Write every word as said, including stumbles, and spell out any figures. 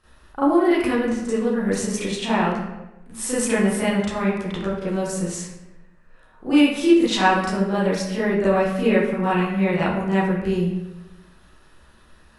A woman had come in to deliver her sister's child, sister in a sanatorium for tuberculosis. We would keep the child until the mother is cured, though I fear, from what I hear, that will never be.